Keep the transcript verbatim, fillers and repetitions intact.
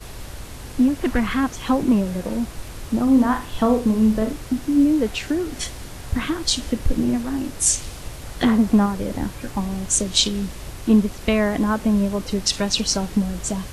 You could perhaps help me a little. No, not help me, but if you knew the truth, perhaps you could put me to rights. That is not it, after all, said she, in despair at not being able to express herself more exactly.